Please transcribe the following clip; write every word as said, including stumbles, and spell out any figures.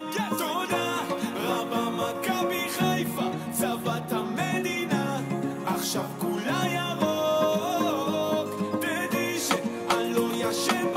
תודה רבה מכבי חיפה, צבעת המדינה, עכשיו כולה ירוק, תדעי שאני לא ישן